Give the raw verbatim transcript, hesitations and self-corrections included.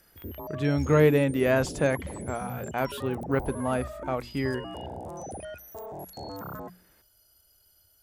We're doing great, Andy Aztec. Uh, absolutely ripping life out here.